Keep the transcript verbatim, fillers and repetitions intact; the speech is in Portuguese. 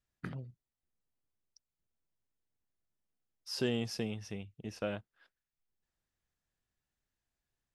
Sim, sim, sim. Isso é.